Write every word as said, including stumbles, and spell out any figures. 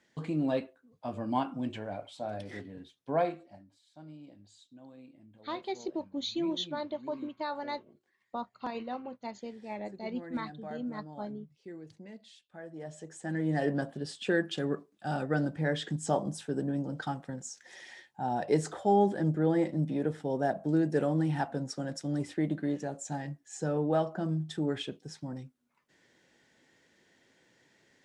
looking like a Vermont winter outside. It is bright and sunny and snowy and delightful. هر کسی با گوشی هوشمند خود میتواند با کایلا متصل گردد در یک محدوده مکانی. Here with Mitch, part of the Essex Center United Methodist Church. I uh, run the parish consultants for the New England Conference. Uh, it's cold and brilliant and beautiful, that blue that only happens when it's only three degrees outside. So welcome to worship this morning.